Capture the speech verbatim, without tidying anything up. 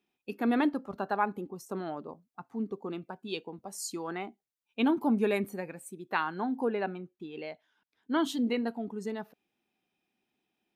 Il cambiamento è portato avanti in questo modo, appunto con empatia e compassione, e non con violenza ed aggressività, non con le lamentele, non scendendo a conclusioni aff